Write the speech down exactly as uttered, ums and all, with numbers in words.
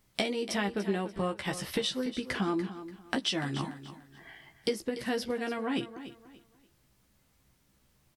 any type of notebook has officially become a journal is because we're going to write.